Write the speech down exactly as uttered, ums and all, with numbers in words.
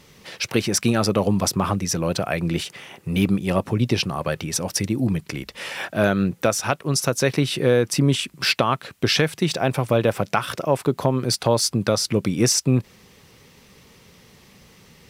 Sprich, es ging also darum, was machen diese Leute eigentlich neben ihrer politischen Arbeit, die ist auch C D U-Mitglied. Ähm, das hat uns tatsächlich äh, ziemlich stark beschäftigt, einfach weil der Verdacht aufgekommen ist, Thorsten, dass Lobbyisten